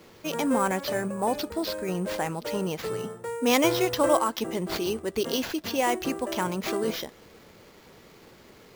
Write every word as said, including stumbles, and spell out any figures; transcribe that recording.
and monitor multiple screens simultaneously. Manage your total occupancy with the A C T I pupil counting solution.